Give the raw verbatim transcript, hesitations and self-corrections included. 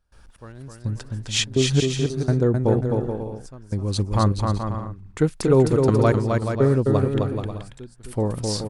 For an instant, shivers thunderbolt. He was upon, drifted over them like a bird of light, for us.